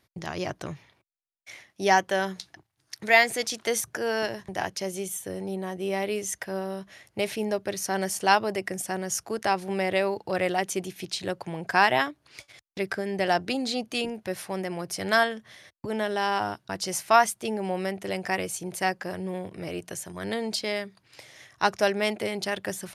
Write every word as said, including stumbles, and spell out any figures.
Da, iată. Iată. Vreau să citesc, da, ce a zis Nina Diaris, că nefiind o persoană slabă de când s-a născut, a avut mereu o relație dificilă cu mâncarea, trecând de la binge eating pe fond emoțional până la acest fasting în momentele în care simțea că nu merită să mănânce. Actualmente încearcă să